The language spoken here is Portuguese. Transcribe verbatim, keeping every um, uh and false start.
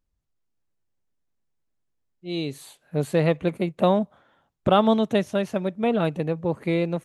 Isso. Você replica, então, para manutenção isso é muito melhor, entendeu? Porque no